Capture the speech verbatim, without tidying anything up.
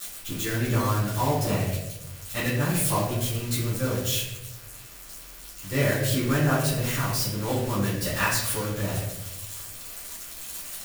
He journeyed on all day, and at nightfall he came to a village. There he went up to the house of an old woman to ask for a bed.